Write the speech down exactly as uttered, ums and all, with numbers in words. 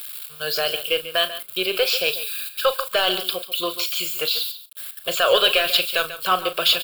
özelliklerinden biri de şey, çok derli toplu, titizdir. Mesela o da gerçekten tam bir Başak